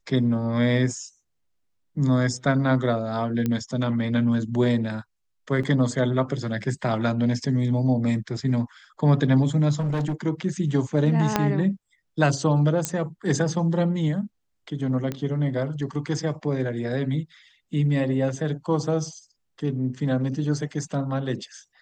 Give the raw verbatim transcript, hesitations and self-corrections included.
que no es, no es tan agradable, no es tan amena, no es buena. Puede que no sea la persona que está hablando en este mismo momento, sino como tenemos una sombra, yo creo que si yo fuera Claro, invisible, la sombra, se, ap- esa sombra mía, que yo no la quiero negar, yo creo que se apoderaría de mí y me haría hacer cosas que finalmente yo sé que están mal hechas.